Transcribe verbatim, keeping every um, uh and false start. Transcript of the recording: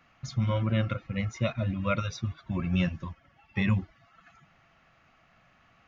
su nombre en referencia al lugar de su descubrimiento, Perú.